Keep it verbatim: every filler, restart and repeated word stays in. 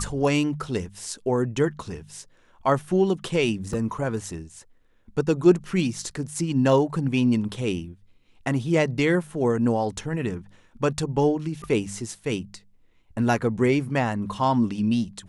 Twang cliffs, or dirt cliffs, are full of caves and crevices, but the good priest could see no convenient cave, and he had therefore no alternative but to boldly face his fate, and like a brave man calmly meet